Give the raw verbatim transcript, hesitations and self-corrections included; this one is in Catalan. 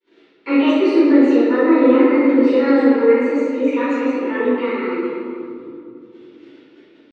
Aquesta subvenció pot variar en funció de les ordenances fiscals que s'aprovin cada any.